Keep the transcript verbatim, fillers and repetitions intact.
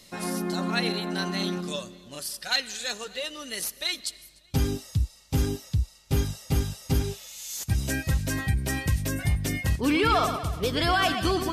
Вставай, рідна ненько, москаль вже годину не спить. Ульо, відривай дупу